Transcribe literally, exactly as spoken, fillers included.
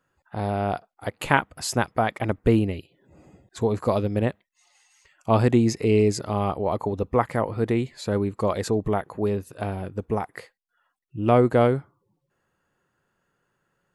uh, a cap, a snapback, and a beanie. That's what we've got at the minute. Our hoodies is uh, what I call the blackout hoodie. So we've got, it's all black with uh, the black logo.